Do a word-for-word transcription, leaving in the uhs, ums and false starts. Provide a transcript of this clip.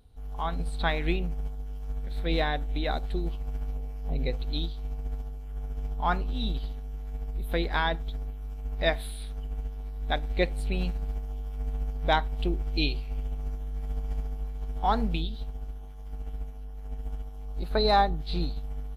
On styrene, if we add B R two, I get E. On E, if I add F, that gets me back to A. On B, if I add G,